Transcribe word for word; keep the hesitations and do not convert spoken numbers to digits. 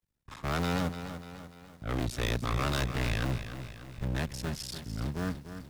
Hana, how do you say it? Hana Dan, Nexus, remember?